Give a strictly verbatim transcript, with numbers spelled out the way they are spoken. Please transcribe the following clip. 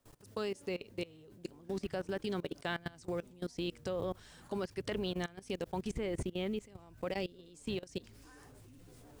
pues de, de digamos, músicas latinoamericanas, world music, todo, cómo es que terminan haciendo funk y se deciden y se van por ahí sí o sí.